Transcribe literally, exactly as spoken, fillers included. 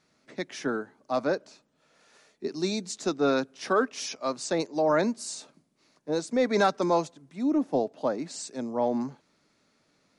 picture of it. It leads to the Church of Saint Lawrence, and it's maybe not the most beautiful place in Rome,